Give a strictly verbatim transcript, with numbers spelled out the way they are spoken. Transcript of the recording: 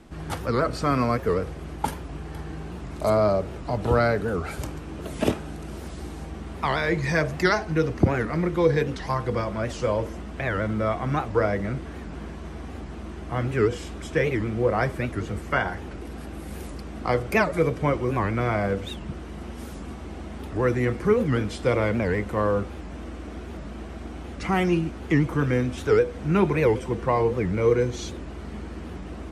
Without sounding like a uh, a bragger, I have gotten to the point. I'm going to go ahead and talk about myself, and uh, I'm not bragging. I'm just stating what I think is a fact. I've gotten to the point with my knives where the improvements that I make are tiny increments that nobody else would probably notice.